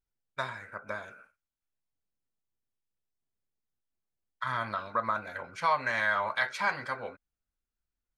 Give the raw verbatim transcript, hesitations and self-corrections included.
ได้ครับได้อ่าหนังประมาณไหนผมชอบแนวแอคชั่นครับผม